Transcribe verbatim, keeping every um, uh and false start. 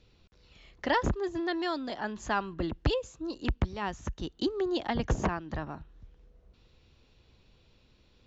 Краснознаменный ансамбль песни и пляски имени Александрова.